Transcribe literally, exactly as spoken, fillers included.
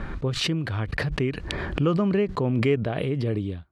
ᱯᱚᱪᱷᱤᱢ ᱜᱷᱟᱴ ᱠᱷᱟᱹᱛᱤᱨ ᱞᱚᱫᱚᱢ ᱨᱮ ᱠᱚᱢ ᱜᱮ ᱫᱟᱜ ᱮ ᱡᱟᱹᱲᱤᱭᱟ ᱾